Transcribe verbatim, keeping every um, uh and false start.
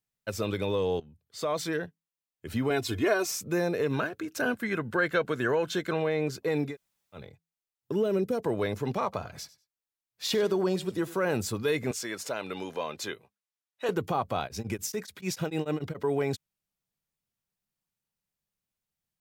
something a little saucier? If you answered yes, then it might be time for you to break up with your old chicken wings and get honey. Lemon pepper wing from Popeyes. Share the wings with your friends so they can see it's time to move on too. Head to Popeyes and get six-piece honey lemon pepper wings.